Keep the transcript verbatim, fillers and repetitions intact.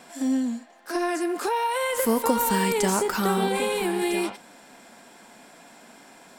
Vocalfy dot com